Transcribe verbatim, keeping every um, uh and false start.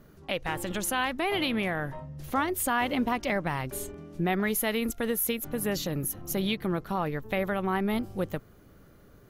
a passenger side vanity mirror, front side impact airbags, memory settings for the seat's positions so you can recall your favorite alignment with the